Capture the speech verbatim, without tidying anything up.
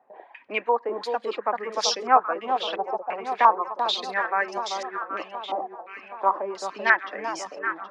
Nie było tej ustawy chyba wywyższeniowej, dawno wywyższeniowa i trochę jest inaczej.